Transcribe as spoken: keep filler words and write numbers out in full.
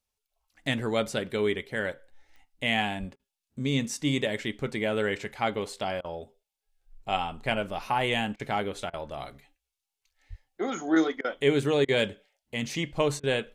and her website, Go Eat a Carrot. And me and Steed actually put together a Chicago-style, um, kind of a high-end Chicago-style dog. It was really good. It was really good. And she posted it